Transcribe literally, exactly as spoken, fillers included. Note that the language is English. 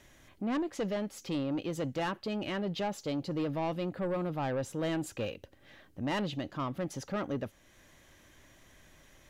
NAMIC's events team is adapting and adjusting to the evolving coronavirus landscape. The management conference is currently the